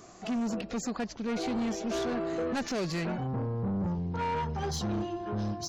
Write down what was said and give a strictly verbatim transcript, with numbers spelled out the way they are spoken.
Takiej muzyki posłuchać, której się nie słyszy na co dzień.